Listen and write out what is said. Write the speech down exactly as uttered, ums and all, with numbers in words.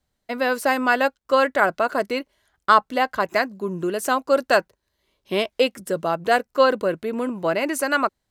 वेवसाय मालक कर टाळपाखातीर आपल्या खात्यांत गुंडूलसांव करतात हें एक जबाबदार कर भरपी म्हूण बरें दिसना म्हाका.